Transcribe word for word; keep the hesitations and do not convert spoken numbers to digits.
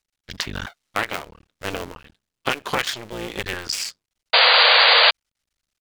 Patina. I got one. I know mine. Unquestionably, it is